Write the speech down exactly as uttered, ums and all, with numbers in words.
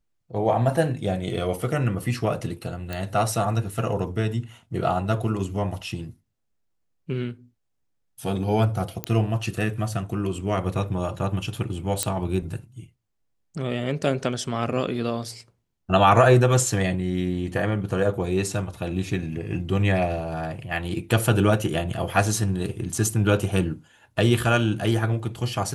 هو عامة يعني هو الفكرة ان مفيش وقت للكلام ده. يعني انت اصلا عندك الفرق الاوروبية دي بيبقى عندها كل اسبوع ماتشين. امم. فاللي هو انت هتحط لهم ماتش تالت مثلا كل اسبوع، يبقى تلات تلات ماتشات في الاسبوع، صعبة جدا دي. يعني انت انت مش مع الرأي ده اصلا؟ انا مع الرأي ده، بس يعني يتعمل بطريقة كويسة، ما تخليش ال- الدنيا يعني الكفة دلوقتي يعني، او حاسس ان السيستم دلوقتي حلو. اي خلل، اي حاجة ممكن تخش على